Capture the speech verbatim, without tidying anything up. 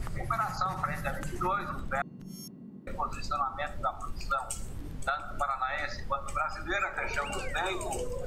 Operação frente a vinte e dois, o reposicionamento da produção, tanto paranaense quanto brasileira, fechamos bem com